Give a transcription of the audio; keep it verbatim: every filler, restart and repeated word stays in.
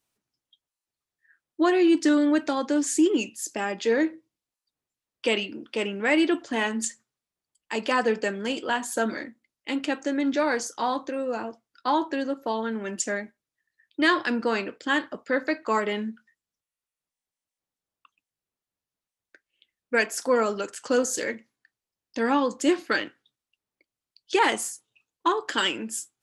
What are you doing with all those seeds, Badger? Getting, getting ready to plant. I gathered them late last summer and kept them in jars all throughout, all through the fall and winter. Now I'm going to plant a perfect garden. Red Squirrel looked closer. They're all different. Yes, all kinds.